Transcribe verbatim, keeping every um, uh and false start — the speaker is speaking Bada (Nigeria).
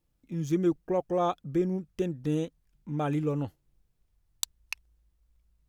Nzeme klɔ-klɔa benu tɛndɛh mali lɔnɔ.